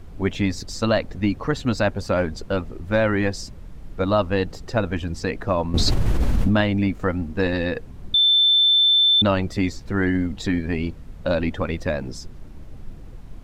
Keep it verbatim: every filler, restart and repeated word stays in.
which is select the Christmas episodes of various beloved television sitcoms, mainly from the nineties through to the early twenty tens.